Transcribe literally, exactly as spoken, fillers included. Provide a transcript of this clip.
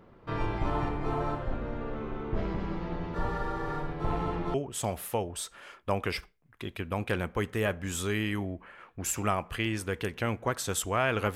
sont fausses. Donc, je, donc elle n'a pas été abusée ou, ou sous l'emprise de quelqu'un ou quoi que ce soit. Elle